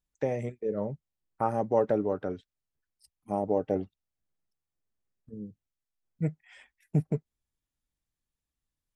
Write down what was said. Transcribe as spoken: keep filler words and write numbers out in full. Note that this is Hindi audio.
मैं हिंट दे रहा हूँ। हाँ हाँ, बॉटल बॉटल। हाँ बॉटल। हम्म।